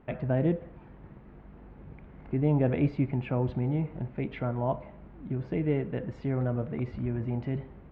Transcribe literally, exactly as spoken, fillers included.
activated. If you then go to the E C U controls menu and feature unlock, you'll see there that the serial number of the E C U is entered.